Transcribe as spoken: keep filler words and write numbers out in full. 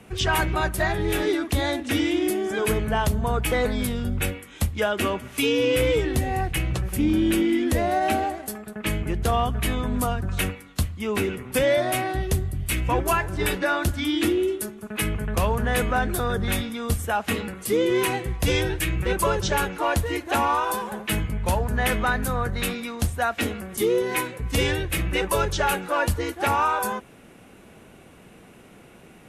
Short mouth tell you you can't use, so when long mouth tell you, you go feel it, feel it. You talk too much, you will pay for what you don't eat. Go never know the use of it till, till the butcher cut it off. Go never know the use of it till, till the butcher cut it off.